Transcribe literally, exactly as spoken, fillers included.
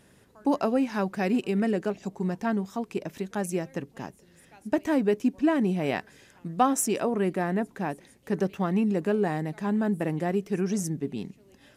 بۆ ئەوەی هاوکاری ئێمە لەگەڵ حکوومەتان و خەڵکی ئەفریقا زیاتر بکات. بە تایبەتی پلانی هەیە باسی ئەو ڕێگانە بکات کە دەتوانین لەگەڵ لایەنەکانمان بەرەنگاری تەروریزم ببین.